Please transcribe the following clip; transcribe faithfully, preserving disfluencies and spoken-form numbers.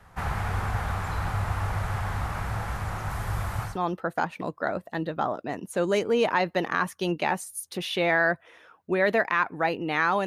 And professional growth and development. So lately, I've been asking guests to share where they're at right now